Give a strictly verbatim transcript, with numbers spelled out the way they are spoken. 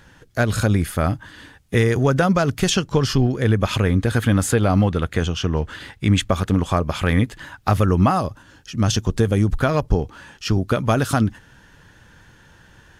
אל-חליפה, הוא אדם בעל קשר כלשהו לבחריין, תכף ננסה לעמוד על הקשר שלו עם משפחת המלוכה הבחריינית, אבל לומר, מה שכותב איוב קרא פה, שהוא בא לכאן